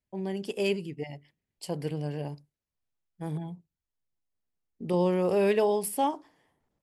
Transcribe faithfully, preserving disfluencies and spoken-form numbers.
Onlarınki ev gibi çadırları. Hı hı. Doğru öyle olsa